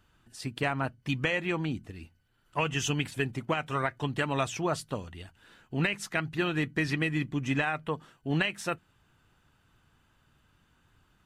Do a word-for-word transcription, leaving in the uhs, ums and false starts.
Si chiama Tiberio Mitri. Oggi su Mix ventiquattro raccontiamo la sua storia. Un ex campione dei pesi medi di pugilato, un ex